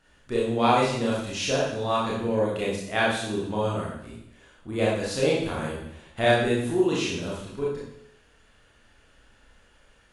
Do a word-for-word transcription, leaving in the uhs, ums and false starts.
been wise enough to shut and lock a door against absolute monarchy, we at the same time have been foolish enough to put the